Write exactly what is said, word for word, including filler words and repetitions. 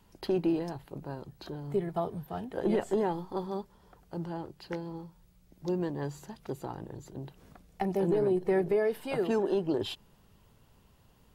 T D F, about uh, Theater Development Fund. Uh, yes. Yeah, yeah, uh-huh, about uh, women as set designers, and and they're and really there are very few. A few English.